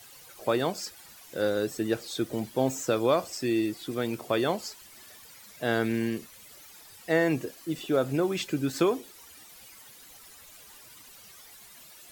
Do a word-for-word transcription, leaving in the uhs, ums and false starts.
croyance, euh, c'est-à-dire ce qu'on pense savoir, c'est souvent une croyance. Um, and if you have no wish to do so,